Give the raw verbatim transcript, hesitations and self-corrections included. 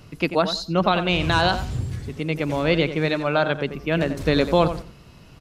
Es que Quash no farmee nada. Se tiene que mover y aquí veremos la repetición, el teleport